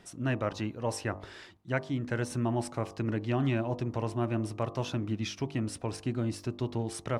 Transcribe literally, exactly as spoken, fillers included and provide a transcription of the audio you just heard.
najbardziej Rosja. Jakie interesy ma Moskwa w tym regionie? O tym porozmawiam z Bartoszem Bieliszczukiem z Polskiego Instytutu Spraw